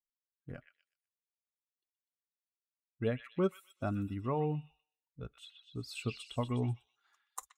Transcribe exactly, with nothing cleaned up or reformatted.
yeah, React with, then the row that this should toggle.